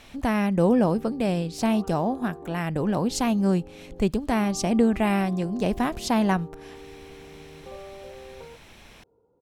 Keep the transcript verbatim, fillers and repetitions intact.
chúng ta đổ lỗi vấn đề sai chỗ hoặc là đổ lỗi sai người thì chúng ta sẽ đưa ra những giải pháp sai lầm.